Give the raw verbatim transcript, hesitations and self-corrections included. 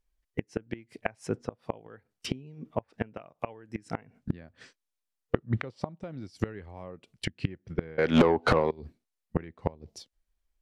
it's a big asset of our team of and our design. Yeah, because sometimes it's very hard to keep the local, what do you call it,